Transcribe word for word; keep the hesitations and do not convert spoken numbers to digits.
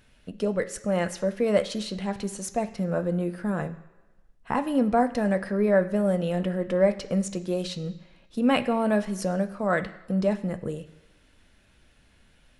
Gilbert's glance for fear that she should have to suspect him of a new crime. Having embarked on a career of villainy under her direct instigation, he might go on of his own accord, indefinitely.